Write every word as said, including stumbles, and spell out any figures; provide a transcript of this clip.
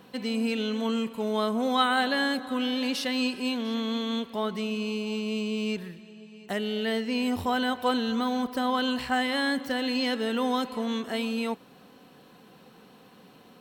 بيده الملك وهو على كل شيء قدير الذي خلق الموت والحياة ليبلوكم أيكم